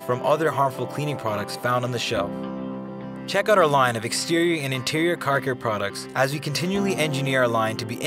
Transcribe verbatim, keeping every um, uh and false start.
from other harmful cleaning products found on the shelf. Check out our line of exterior and interior car care products as we continually engineer our line to be